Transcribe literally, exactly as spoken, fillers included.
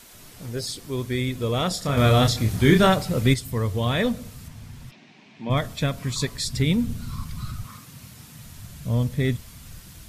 And this will be the last time I'll ask you to do that, at least for a while. Mark chapter sixteen, on page